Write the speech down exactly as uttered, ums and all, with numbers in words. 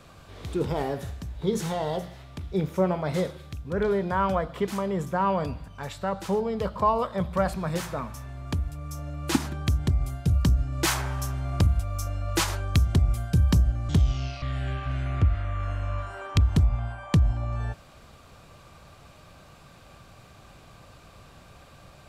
to have his head in front of my hip. Literally now I keep my knees down and I start pulling the collar and press my hip down.